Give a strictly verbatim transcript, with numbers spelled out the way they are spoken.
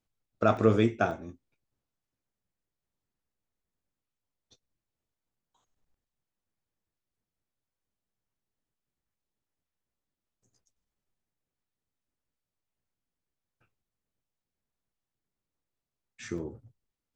para aproveitar, né? Show.